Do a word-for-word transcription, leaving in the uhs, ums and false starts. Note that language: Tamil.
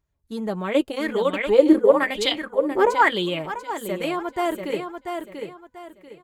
இந்த மழைக்கு ரோடு பேந்திருக்கும்னு நினைச்சேன். பரவாயில்லையே, சிதையாமத்தான் இருக்கு.